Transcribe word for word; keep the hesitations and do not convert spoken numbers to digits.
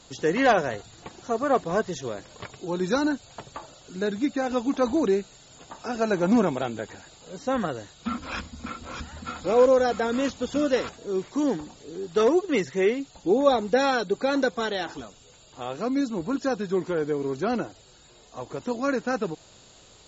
مشتری راغی خبره پاتې شوه. ولې جانه لرګي کې هغه غوټه ګورې هغه لږه نوره مرنده کړه. سمه ده. وروره دا میز په څو دی؟ کوم د اوږد میز ښیي؟ هو همدا دوکان دپاره یې اخلم. هغه میز مو بل چا ته جوړ کړی دی ورور جانه، او که ته غواړې تا ته